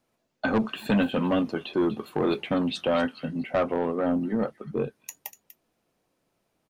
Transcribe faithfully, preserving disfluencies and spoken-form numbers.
I hope to finish a month or two before the term starts and travel around Europe a bit.